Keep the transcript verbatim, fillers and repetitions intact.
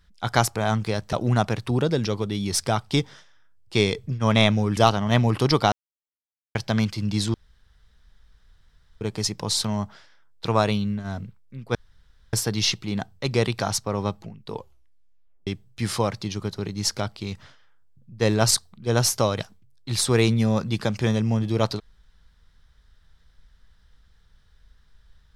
A Caspra è anche un'apertura del gioco degli scacchi che non è molto usata, non è molto giocata, certamente in disuso che si possono trovare in, in questa disciplina. E Garry Kasparov, appunto, dei più forti giocatori di scacchi della, della storia. Il suo regno di campione del mondo è durato